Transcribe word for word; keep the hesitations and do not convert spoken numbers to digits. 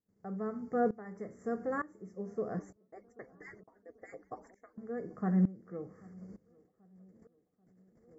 A bumper budget surplus is also expected on the back of stronger economic growth.